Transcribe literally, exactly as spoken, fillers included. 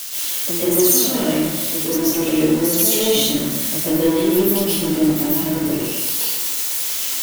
In this way, it was the illustration of the medieval kingdom of Hungary.